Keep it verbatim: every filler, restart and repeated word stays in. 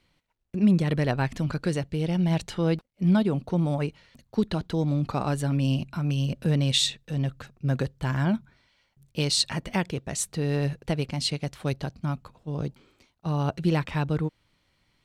Mindjárt belevágtunk a közepére, mert hogy nagyon komoly kutatómunka az, ami, ami ön és önök mögött áll, és hát elképesztő tevékenységet folytatnak, hogy a világháború